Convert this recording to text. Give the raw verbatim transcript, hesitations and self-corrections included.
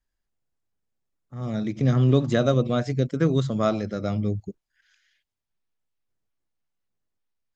हाँ, लेकिन हम लोग ज्यादा बदमाशी करते थे, वो संभाल लेता था हम लोग को।